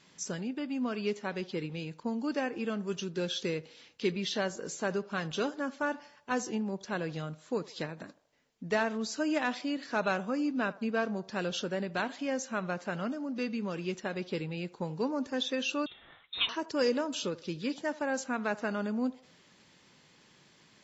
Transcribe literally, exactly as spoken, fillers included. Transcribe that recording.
سانی به بیماری تب کریمه کنگو در ایران وجود داشته که بیش از صد و پنجاه نفر از این مبتلایان فوت کردند. در روزهای اخیر خبرهایی مبنی بر مبتلا شدن برخی از هموطنانمون به بیماری تب کریمه کنگو منتشر شد. حتی اعلام شد که یک نفر از هموطنانمون